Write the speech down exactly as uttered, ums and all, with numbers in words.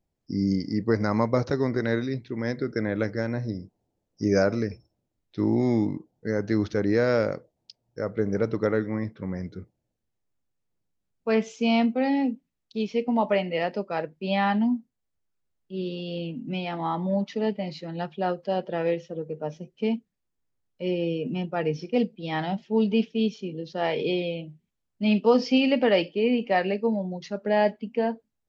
Y, y pues nada más basta con tener el instrumento, tener las ganas y, y darle. ¿Tú eh, te gustaría aprender a tocar algún instrumento? Pues siempre quise como aprender a tocar piano y me llamaba mucho la atención la flauta traversa. Lo que pasa es que eh, me parece que el piano es full difícil, o sea, eh, no imposible, pero hay que dedicarle como mucha práctica